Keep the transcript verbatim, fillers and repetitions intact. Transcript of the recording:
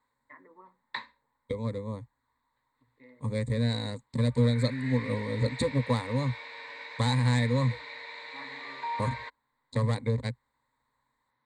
Dạ đúng không? Đúng rồi, đúng rồi. Ok, okay thế là thế là tôi đang dẫn một dẫn trước một quả đúng không? ba hai đúng không? Rồi, cho bạn đưa ra.